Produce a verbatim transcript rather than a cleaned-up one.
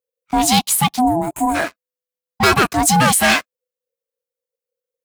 藤木咲の幕はまだ閉じないさ。